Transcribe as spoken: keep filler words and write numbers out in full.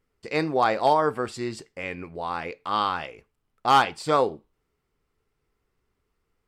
to N Y R versus N Y I. All right, so